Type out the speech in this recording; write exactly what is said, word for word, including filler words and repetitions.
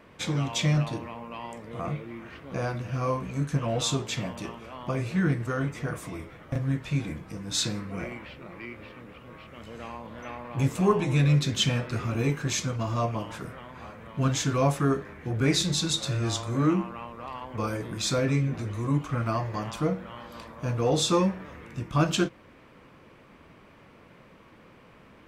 actually chant it, uh, and how you can also chant it by hearing very carefully and repeating in the same way. Before beginning to chant the Hare Krishna Maha Mantra, one should offer obeisances to his Guru by reciting the Guru Pranam Mantra and also the Pancha